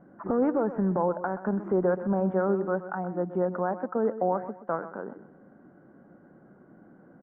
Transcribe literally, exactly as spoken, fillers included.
Rivers in both are considered major rivers either geographically or historically.